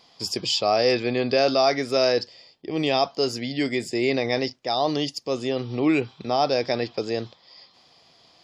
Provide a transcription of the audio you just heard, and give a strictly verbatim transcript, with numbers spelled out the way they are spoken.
Wisst ihr Bescheid, wenn ihr in der Lage seid und ihr habt das Video gesehen, dann kann nicht gar nichts passieren. Null. Nada kann nicht passieren.